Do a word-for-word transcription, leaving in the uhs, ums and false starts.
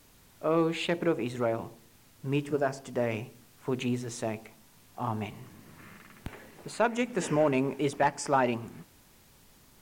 O Shepherd of Israel, meet with us today for Jesus' sake. Amen. The subject this morning is backsliding.